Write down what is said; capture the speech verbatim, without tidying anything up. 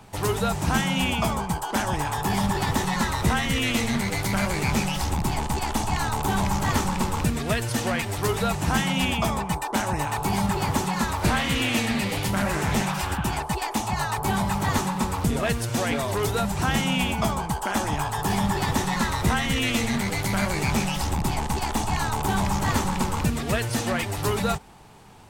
Through the pain barrier. Pain barrier. Let's break through the pain barrier. Pain barrier. Let's break through the pain barrier. Pain barrier. Let's break through the